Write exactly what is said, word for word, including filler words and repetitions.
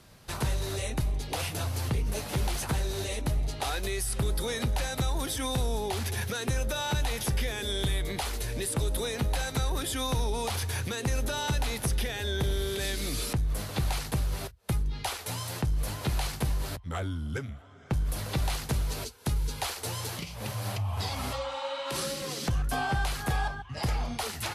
واحنا بنجي نتعلم، هنسكت وانت موجود ما نرضى نتكلم، نسكت وانت موجود ما نرضى نتكلم. معلم